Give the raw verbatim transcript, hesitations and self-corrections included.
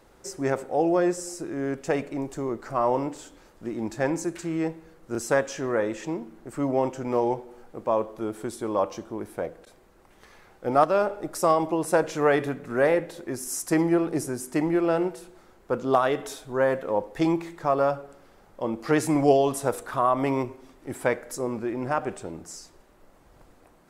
We have always uh, take into account the intensity, the saturation, if we want to know about the physiological effect. Another example, saturated red is, stimul is a stimulant, but light red or pink color on prison walls have calming effects on the inhabitants.